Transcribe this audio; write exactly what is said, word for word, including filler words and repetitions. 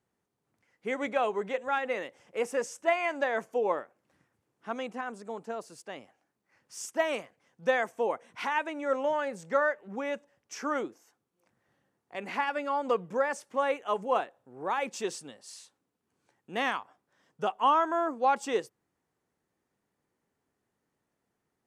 Here we go. We're getting right in it. It says, stand therefore. How many times is it going to tell us to stand? Stand therefore, having your loins girt with truth, and having on the breastplate of what? Righteousness. Now, the armor, watch this.